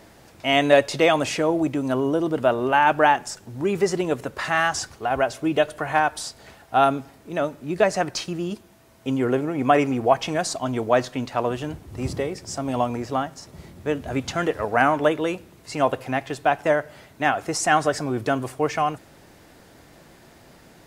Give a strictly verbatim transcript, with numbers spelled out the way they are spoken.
And uh, today on the show, we're doing a little bit of a Lab Rats revisiting of the past, Lab Rats Redux perhaps. Um, you know, you guys have a T V in your living room. You might even be watching us on your widescreen television these days, something along these lines. Have you turned it around lately? You've seen all the connectors back there? Now, if this sounds like something we've done before, Sean,